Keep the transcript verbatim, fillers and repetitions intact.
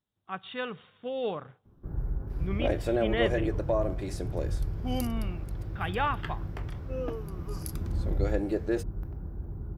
acel for numit right, so now we'll go ahead and get the bottom piece in place. Cum Caiafa. So we'll go ahead and get this